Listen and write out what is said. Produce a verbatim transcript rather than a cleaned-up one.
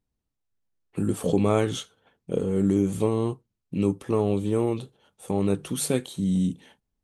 Le fromage, euh, le vin, nos plats en viande. Enfin, on a tout ça qui,